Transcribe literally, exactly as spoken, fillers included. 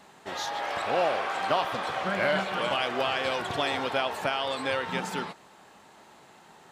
Oh, nothing. Yeah. By Y O playing without fouling there against their